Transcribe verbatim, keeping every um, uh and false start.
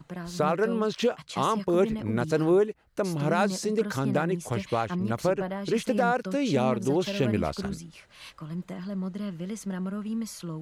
سالرن منٛز چھِ عام پٲٹھۍ نژن وٲلۍ تہٕ مہراز سٕنٛدِ خاندانٕکۍ خۄشباش نفر، رشتہٕ دار تہٕ یار دوس شٲمِل آسان۔